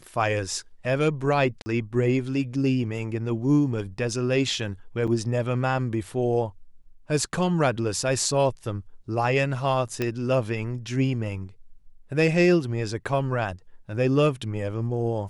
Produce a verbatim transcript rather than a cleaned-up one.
fires, ever brightly, bravely gleaming in the womb of desolation where was never man before. As comradeless I sought them, lion-hearted, loving, dreaming. And they hailed me as a comrade, and they loved me evermore.